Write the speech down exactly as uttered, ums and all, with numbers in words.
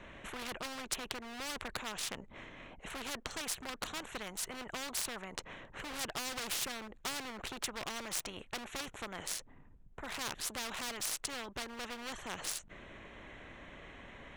if we had only taken more precaution, if we had placed more confidence in an old servant who had always shown unimpeachable honesty and faithfulness, perhaps thou hadst still been living with us.